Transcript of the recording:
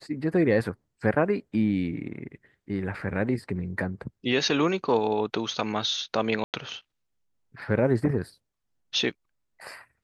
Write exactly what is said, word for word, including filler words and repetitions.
Sí, yo te diría eso, Ferrari y, y las Ferraris que me encantan. ¿Y es el único o te gustan más también otros? Ferraris, dices. Sí.